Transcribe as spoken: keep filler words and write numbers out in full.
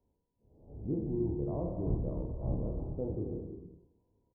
This means that our fuel cells are less expensive than these.